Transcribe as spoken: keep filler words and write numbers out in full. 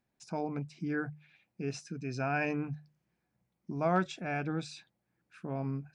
installment here is to design large adders from